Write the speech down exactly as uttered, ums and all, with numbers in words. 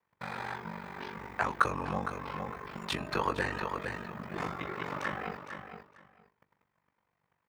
À aucun moment, tu ne te rebelles, te rebelles.